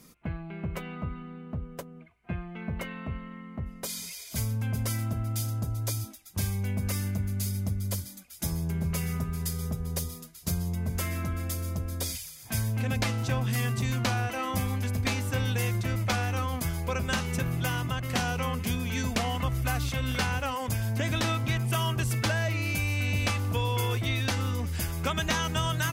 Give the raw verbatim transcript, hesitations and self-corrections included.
Coming down on